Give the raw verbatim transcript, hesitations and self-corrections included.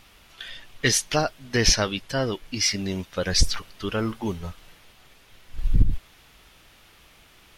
Está deshabitado y sin infraestructura alguna.